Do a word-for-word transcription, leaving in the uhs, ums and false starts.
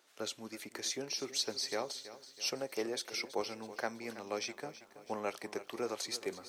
Les modificacions substancials són aquelles que suposen un canvi en la lògica o en l'arquitectura del sistema.